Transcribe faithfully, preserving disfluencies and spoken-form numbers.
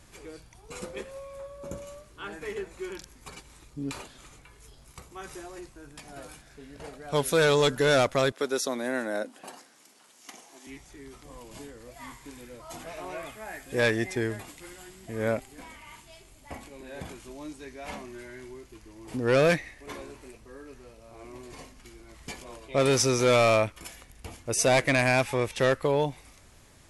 Good. I say it's good. My belly says it's good. Right, so you're gonna grab Hopefully it'll look good. I'll probably put this on the internet. On YouTube. Oh, here. YouTube it up. Oh, that's right. Yeah, YouTube. Yeah. Yeah, because the ones they got on there ain't worth it going. Really? What about looking at the bird or the, uh, I don't know. Oh, this is uh, a sack and a half of charcoal.